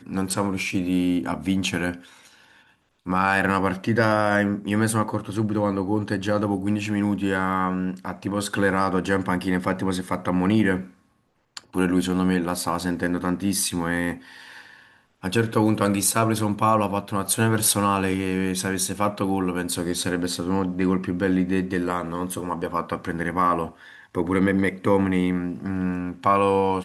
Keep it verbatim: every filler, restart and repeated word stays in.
non siamo riusciti a vincere, ma era una partita, io me ne sono accorto subito quando Conte già dopo quindici minuti ha, ha tipo sclerato già in panchina, infatti poi si è fatto ammonire, pure lui secondo me la stava sentendo tantissimo e a un certo punto anche se ha preso un palo, ha fatto un'azione personale che se avesse fatto gol penso che sarebbe stato uno dei gol più belli de- dell'anno, non so come abbia fatto a prendere palo, poi pure me McTominay, mm, palo